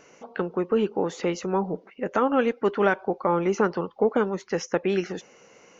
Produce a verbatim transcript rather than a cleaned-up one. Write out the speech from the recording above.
rohkem kui põhikoosseisu mahub ja Tauno lipu tulekuga on lisandunud kogemust ja stabiilsust.